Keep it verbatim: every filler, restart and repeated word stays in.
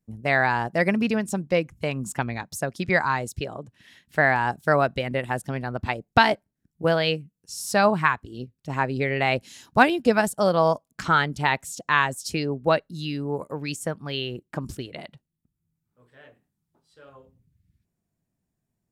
They're uh, they're going to be doing some big things coming up. So keep your eyes peeled for uh, for what Bandit has coming down the pipe. But Willie, so happy to have you here today. Why don't you give us a little context as to what you recently completed? Okay. So